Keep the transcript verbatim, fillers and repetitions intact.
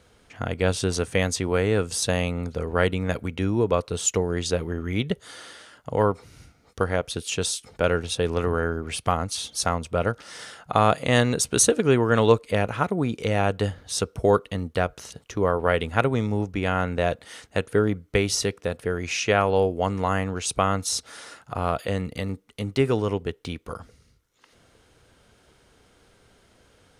I guess is a fancy way of saying the writing that we do about the stories that we read, or perhaps it's just better to say literary response. Sounds better. Uh, and specifically, we're going to look at how do we add support and depth to our writing? How do we move beyond that that very basic, that very shallow one-line response, uh, and and and dig a little bit deeper?